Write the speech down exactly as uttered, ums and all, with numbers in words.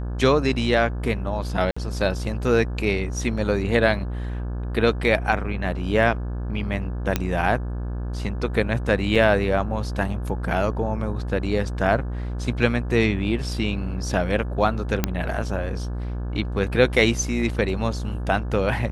Yo diría que no, ¿sabes? O sea, siento de que si me lo dijeran, creo que arruinaría mi mentalidad. Siento que no estaría, digamos, tan enfocado como me gustaría estar. Simplemente vivir sin saber cuándo terminará, ¿sabes? Y pues creo que ahí sí diferimos un tanto